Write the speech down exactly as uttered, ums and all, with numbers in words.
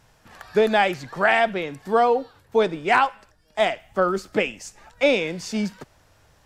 The nice grab and throw for the out at first base. And she's